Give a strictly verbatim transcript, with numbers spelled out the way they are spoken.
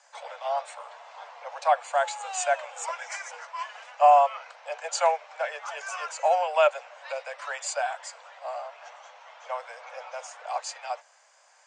holding on for, you know, we're talking fractions of a second in some instances. Um, and, and so it, it's, it's all eleven that, that creates sacks. Um, you know, and that's obviously not